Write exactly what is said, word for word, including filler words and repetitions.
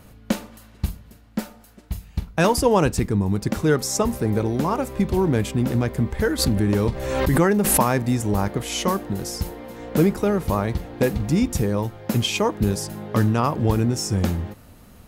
I also want to take a moment to clear up something that a lot of people were mentioning in my comparison video regarding the five D's lack of sharpness. Let me clarify that detail and sharpness are not one and the same.